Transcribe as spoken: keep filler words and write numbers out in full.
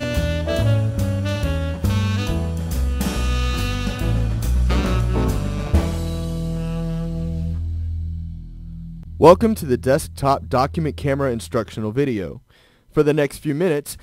Welcome to the desktop document camera instructional video. For the next few minutes,